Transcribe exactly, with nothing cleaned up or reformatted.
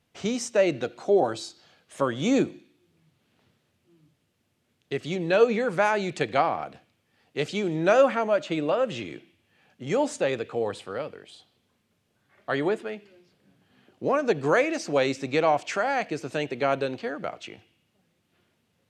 He stayed the course for you. If you know your value to God, if you know how much He loves you, you'll stay the course for others. Are you with me? One of the greatest ways to get off track is to think that God doesn't care about you.